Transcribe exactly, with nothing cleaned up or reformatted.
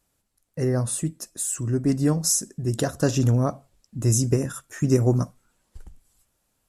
Elle est ensuite sous l'obédience des Carthaginois, des Ibères puis des Romains.